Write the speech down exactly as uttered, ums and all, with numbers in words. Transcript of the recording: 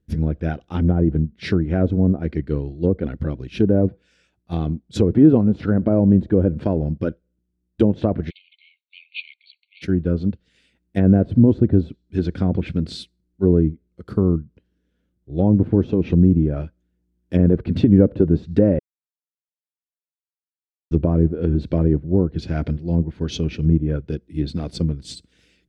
anything like that. I'm not even sure he has one. I could go look, and I probably should have. Um, so if he is on Instagram, by all means, go ahead and follow him. But don't stop what you're sure he doesn't. And that's mostly because his accomplishments really occurred long before social media and have continued up to this day. The body of his body of work has happened long before social media, that he is not someone that's